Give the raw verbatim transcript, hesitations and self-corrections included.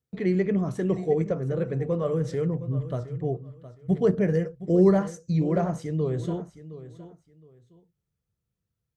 increíble que nos hacen los hobbies también de repente cuando algo en serio nos gusta, tipo, vos podés perder horas y horas haciendo eso